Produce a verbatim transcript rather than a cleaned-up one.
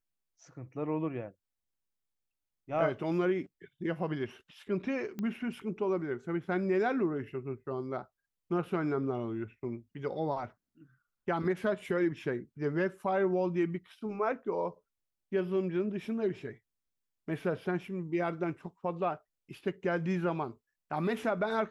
sıkıntılar olur yani. Ya Evet, onları yapabilir. Sıkıntı, bir sürü sıkıntı olabilir. Tabii sen nelerle uğraşıyorsun şu anda? Nasıl önlemler alıyorsun? Bir de o var. Ya mesela şöyle bir şey. Bir de Web Firewall diye bir kısım var ki o yazılımcının dışında bir şey. Mesela sen şimdi bir yerden çok fazla istek geldiği zaman, ya mesela ben